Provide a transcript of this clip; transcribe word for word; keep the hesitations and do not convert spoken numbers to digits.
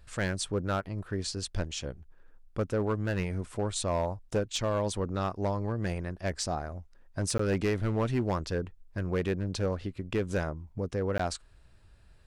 France would not increase his pension, but there were many who foresaw that Charles would not long remain in exile, and so they gave him what he wanted and waited until he could give them what they would ask.